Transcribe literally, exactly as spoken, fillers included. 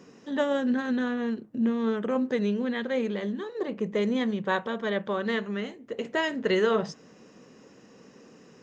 No, no, no, no rompe ninguna regla. El nombre que tenía mi papá para ponerme t- estaba entre dos.